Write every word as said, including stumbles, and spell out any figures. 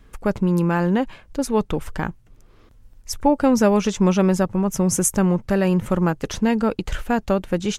Wkład minimalny to złotówka. Spółkę założyć możemy za pomocą systemu teleinformatycznego i trwa to dwadzieścia